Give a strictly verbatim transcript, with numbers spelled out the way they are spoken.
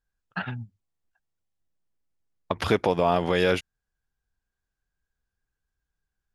Après, pendant un voyage